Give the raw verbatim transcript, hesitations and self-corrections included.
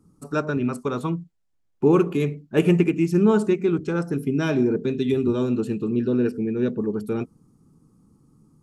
plata ni más corazón. Porque hay gente que te dice, no, es que hay que luchar hasta el final y de repente yo he endeudado en doscientos mil dólares con mi novia por los restaurantes